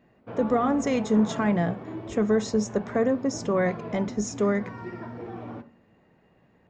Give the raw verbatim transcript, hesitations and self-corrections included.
The Bronze Age in China traverses the Protohistoric and Historic